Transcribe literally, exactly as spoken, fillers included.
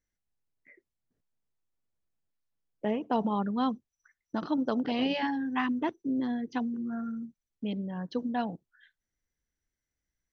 Đấy, tò mò đúng không? Nó không giống cái uh, ram đất uh, trong uh, miền uh, Trung đâu.